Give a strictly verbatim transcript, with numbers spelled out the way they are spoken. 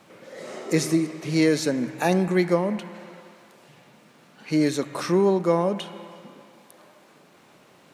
is that he is an angry God, he is a cruel God,